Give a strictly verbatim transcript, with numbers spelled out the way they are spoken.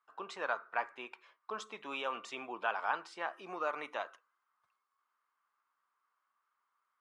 considerat pràctic, constituïa un símbol d'elegància i modernitat.